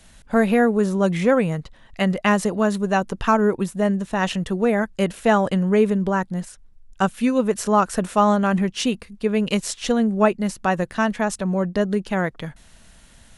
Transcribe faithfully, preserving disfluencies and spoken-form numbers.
Her hair was luxuriant, and as it was without the powder it was then the fashion to wear, it fell in raven blackness. A few of its locks had fallen on her cheek, giving its chilling whiteness by the contrast a more deadly character.